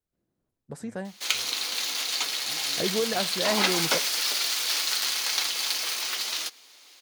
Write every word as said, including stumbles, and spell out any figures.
بسيطه يعني. هيجي يقول لي اصل اهلي ومش